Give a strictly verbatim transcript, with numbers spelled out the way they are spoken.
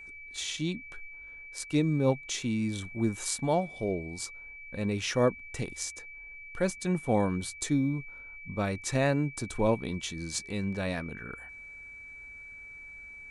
sheep skim milk cheese with small holes and a sharp taste. Preston Farms two by ten to twelve inches in diameter.